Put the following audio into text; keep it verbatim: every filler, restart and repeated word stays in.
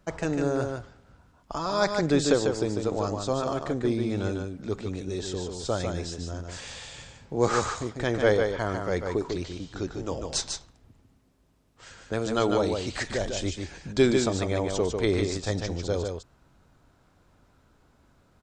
I can, uh, I can do several things at once. I, I can be, you know, looking at this or saying this and that. Well, it became very apparent very quickly he could not. There was no way he could actually do something else or appear his attention was elsewhere.